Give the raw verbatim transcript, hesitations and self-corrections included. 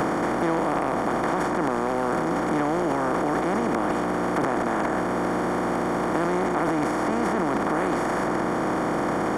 you know, a customer or, you know, or, or anybody for that matter? I mean, are they seasoned with grace?